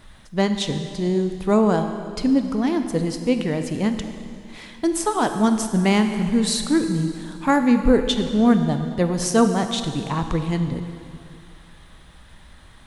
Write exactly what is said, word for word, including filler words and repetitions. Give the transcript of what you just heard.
ventured to throw a timid glance at his figure as he entered, and saw at once the man from whose scrutiny Harvey Birch had warned them there was so much to be apprehended.